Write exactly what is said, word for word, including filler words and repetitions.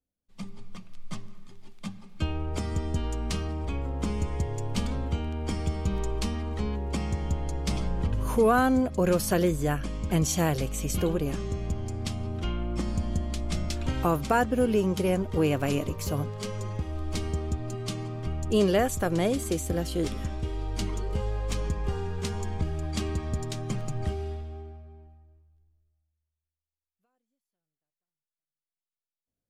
Juan och Rosalia, en kärlekshistoria. Av Barbro Lindgren och Eva Eriksson. Inläst av mig, Sissela Kyle.